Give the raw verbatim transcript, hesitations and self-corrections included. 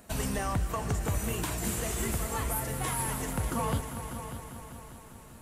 Now I'm focused on me. You said you were about to die, just call